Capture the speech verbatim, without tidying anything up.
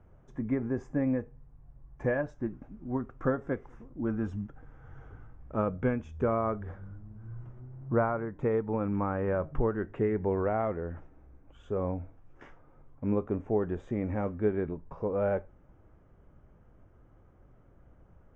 to give this thing a test. It worked perfect with this uh, bench dog router table and my uh, Porter cable router. So I'm looking forward to seeing how good it'll collect.